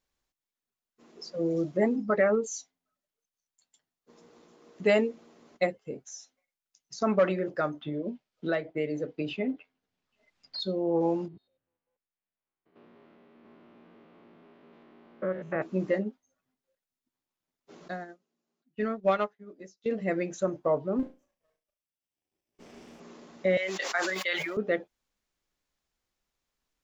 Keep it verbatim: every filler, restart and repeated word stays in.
So then what else? Then ethics. Somebody will come to you like there is a patient. So what is happening then? Uh, you know, one of you is still having some problem, and I will tell you that